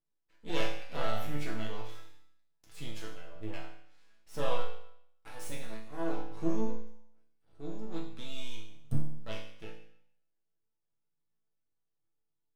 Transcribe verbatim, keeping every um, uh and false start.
Yeah, uh, future metal. Future metal, yeah. So I was thinking like, oh, who, who would be like the